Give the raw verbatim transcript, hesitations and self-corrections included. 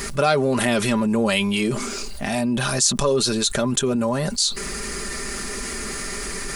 But I won't have him annoying you, and I suppose it has come to annoyance.